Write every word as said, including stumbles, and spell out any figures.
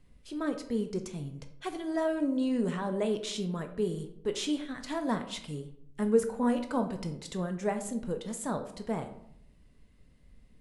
She might be detained. Heaven alone knew how late she might be, but she had her latchkey and was quite competent to undress and put herself to bed.